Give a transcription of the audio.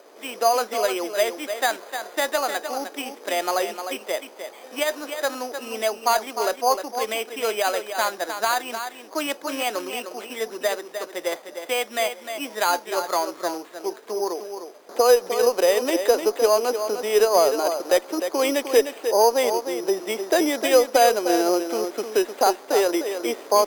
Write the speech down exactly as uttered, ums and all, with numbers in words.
Dolazila je u vezistan, sedela na klupi i spremala ispite. Jednostavnu i neupadljivu lepotu primetio je Aleksandar Zarin, koji je po njenom liku hiljadu devetsto pedeset sedme. izradio bronzanu skulpturu. To je bilo vreme dok je ona studirala na arhitektonsku, inače ovaj vezistan je bio fenomenalno, tu su se sastajali i